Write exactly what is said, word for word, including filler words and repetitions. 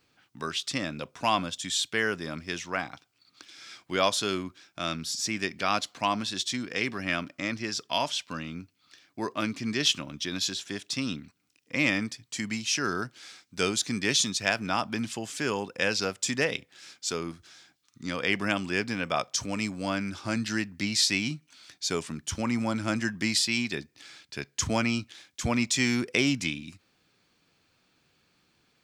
Verse ten, the promise to spare them his wrath. We also um, see that God's promises to Abraham and his offspring were unconditional in Genesis fifteen. And to be sure, those conditions have not been fulfilled as of today. So, you know, Abraham lived in about twenty-one hundred B C. So from twenty-one hundred B C to, to twenty twenty-two A D,